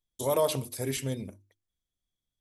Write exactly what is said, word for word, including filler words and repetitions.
صغيره عشان ما تتهريش منك.